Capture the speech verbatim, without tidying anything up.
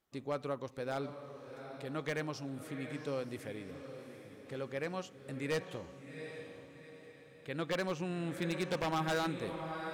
veinticuatro a Cospedal que no queremos un finiquito en diferido, que lo queremos en directo, que no queremos un finiquito para más adelante.